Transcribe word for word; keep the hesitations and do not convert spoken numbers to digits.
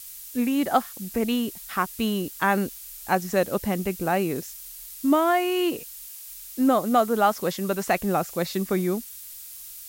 lead a very happy and, as you said, authentic lives. My, no, not the last question, but the second last question for you.